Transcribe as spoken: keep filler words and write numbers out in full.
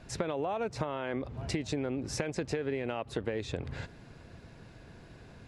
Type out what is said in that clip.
Spent a lot of time teaching them sensitivity and observation.